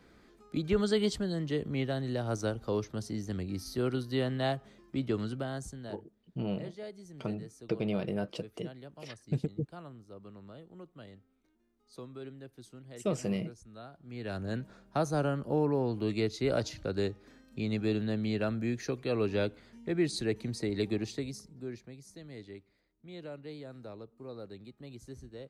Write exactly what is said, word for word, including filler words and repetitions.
Videomuza geçmeden önce Miran ile Hazar kavuşması izlemek istiyoruz diyenler videomuzu beğensinler. もう監督にまでなっちゃって。Son bölümde Füsun herkesin arasında Miran'ın Hazar'ın oğlu olduğu gerçeği açıkladı. Yeni bölümde Miran büyük şok olacak ve bir süre kimseyle görüşmek istemeyecek. Miran Reyyan'ı da alıp buralardan gitmek istese de